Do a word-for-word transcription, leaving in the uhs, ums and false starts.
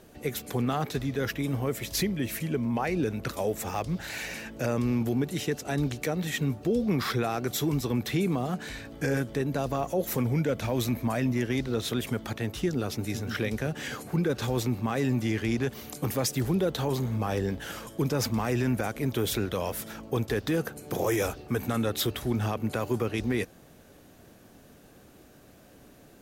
Exponate, die da stehen, häufig ziemlich viele Meilen drauf haben, ähm, womit ich jetzt einen gigantischen Bogen schlage zu unserem Thema, äh, denn da war auch von hunderttausend Meilen die Rede, das soll ich mir patentieren lassen, diesen Schlenker, hunderttausend Meilen die Rede und was die hunderttausend Meilen und das Meilenwerk in Düsseldorf und der Dirk Breuer miteinander zu tun haben, darüber reden wir jetzt.